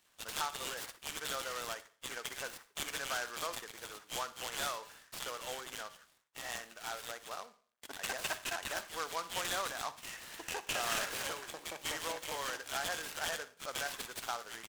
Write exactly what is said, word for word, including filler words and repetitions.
on the top of the list, even though there were like, you know, because even if I had revoked it, because it was one point oh, so it always, you know, and I was like, well, I guess, I guess we're one point oh now. Uh, so we rolled forward. I had a, I had a, a message at the top of the